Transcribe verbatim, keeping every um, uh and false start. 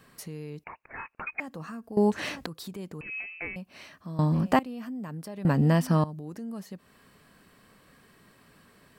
도 하고 또 기대도 어, 딸이 한 남자를 만나서 모든 것을